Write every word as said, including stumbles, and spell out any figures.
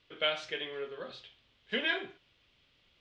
the best getting rid of the rust. Who knew?